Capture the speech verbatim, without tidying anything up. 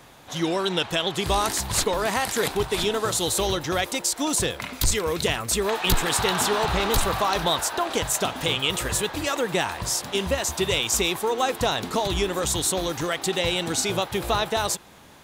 You're in the penalty box? Score a hat trick with the Universal Solar Direct exclusive. Zero down, zero interest, and zero payments for five months. Don't get stuck paying interest with the other guys. Invest today, save for a lifetime. Call Universal Solar Direct today and receive up to five thousand dollars.